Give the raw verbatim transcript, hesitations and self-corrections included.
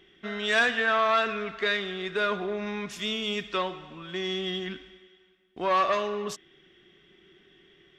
يجعل كيدهم في تضليل وأرسل